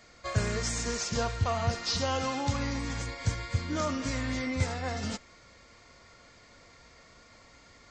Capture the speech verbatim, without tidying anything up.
Ese siapa lui non dirgli niente.